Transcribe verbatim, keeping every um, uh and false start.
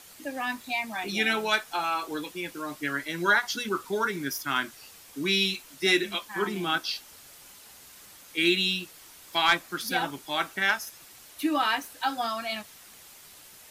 The wrong camera. You know what? Uh, we're looking at the wrong camera, and we're actually recording this time. We did uh, pretty much eighty-five percent yep. of a podcast. To us alone, and